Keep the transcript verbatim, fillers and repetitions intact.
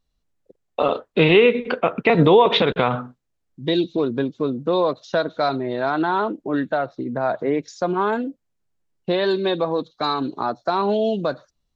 अ, एक अ, क्या दो अक्षर का? बिल्कुल बिल्कुल, दो अक्षर का मेरा नाम, उल्टा सीधा एक समान, खेल में बहुत काम आता हूँ,